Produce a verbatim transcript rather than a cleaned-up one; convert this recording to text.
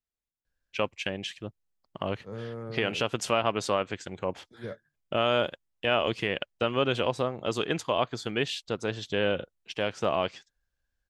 Job Change, klar. Ah, okay. Okay, und Äh, Staffel zwei habe ich so halbwegs im Kopf. ja. Äh, ja, okay. Dann würde ich auch sagen, also Intro-Arc ist für mich tatsächlich der stärkste Arc.